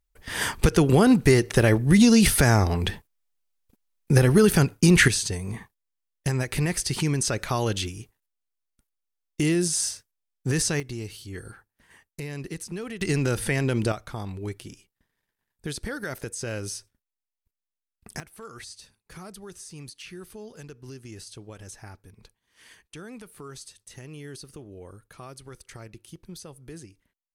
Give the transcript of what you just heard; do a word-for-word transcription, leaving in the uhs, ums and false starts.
But the one bit that I really found that I really found interesting and that connects to human psychology is this idea here. And it's noted in the fandom dot com wiki. There's a paragraph that says, "At first, Codsworth seems cheerful and oblivious to what has happened. During the first ten years of the war, Codsworth tried to keep himself busy,